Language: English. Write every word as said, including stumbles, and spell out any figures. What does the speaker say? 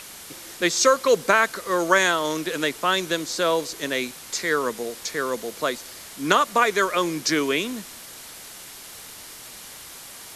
They circle back around and they find themselves in a terrible, terrible place. Not by their own doing,